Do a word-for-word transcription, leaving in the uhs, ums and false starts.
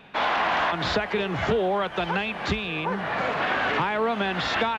On second and four at the nineteen, Hiram and Scott